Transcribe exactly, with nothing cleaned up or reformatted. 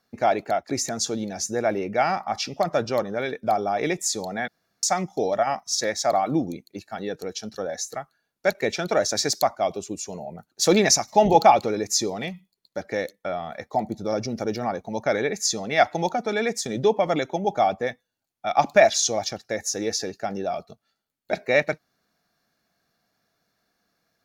in carica Cristian Solinas della Lega, a cinquanta giorni dalle, dalla elezione, sa ancora se sarà lui il candidato del centrodestra, perché il centrodestra si è spaccato sul suo nome. Solinas ha convocato le elezioni, perché uh, è compito della giunta regionale convocare le elezioni, e ha convocato le elezioni dopo averle convocate, uh, ha perso la certezza di essere il candidato. Perché? Perché